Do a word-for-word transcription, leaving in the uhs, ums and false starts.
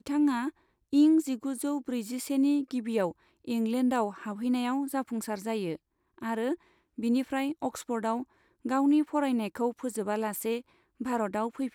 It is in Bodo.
बिथाङा इं जिगुजौ ब्रैजिसेनि गिबियाव इंलेन्डआव हाबहैनायाव जाफुंसार जायो, आरो बिनिफ्राय अक्सफ'र्डआव गावनि फरायनायखौ फोजोबालासे भारतआव फैफिनो।